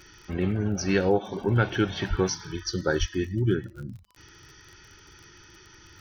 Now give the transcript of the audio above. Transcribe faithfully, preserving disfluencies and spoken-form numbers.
nehmen sie auch unnatürliche Kost wie zum Beispiel Nudeln an.